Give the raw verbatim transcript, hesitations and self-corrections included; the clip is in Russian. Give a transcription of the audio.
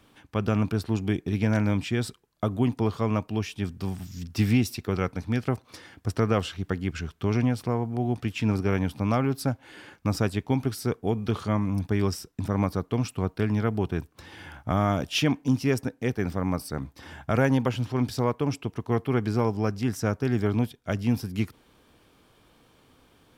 По данным пресс-службы регионального эм че эс, огонь полыхал на площади в двести квадратных метров. Пострадавших и погибших тоже нет, слава богу. Причины возгорания устанавливаются. На сайте комплекса отдыха появилась информация о том, что отель не работает. Чем интересна эта информация? Ранее Башинформ писал о том, что прокуратура обязала владельца отеля вернуть одиннадцать гектаров